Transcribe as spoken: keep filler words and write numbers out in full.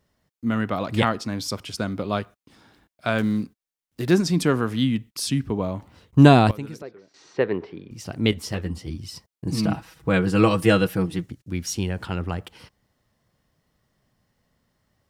memory about like yeah. character names and stuff just then, but like um, it doesn't seem to have reviewed super well. No, I think it's like seventies, like mid seventies and mm. stuff. Whereas a lot of the other films we've seen are kind of like